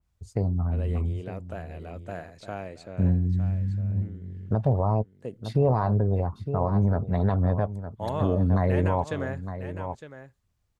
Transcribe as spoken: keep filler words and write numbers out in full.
เซนหน่อยอะไรอย่างนี้แล้วแต่แล้วแต่ใช่ใช่อืมอืมแล้วแบบว่าแต่ชื่อร้านเลยอะเราว่ามีแบบแนะนำไหมแบบอ๋อวงในแนะบอกนำใช่ไหม